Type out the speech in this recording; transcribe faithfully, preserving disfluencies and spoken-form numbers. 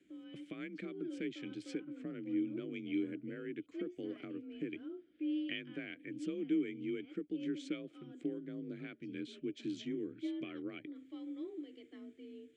A fine compensation to sit in front of you knowing you had married a cripple out of pity, and that, in so doing, you had crippled yourself and foregone the happiness which is yours by right.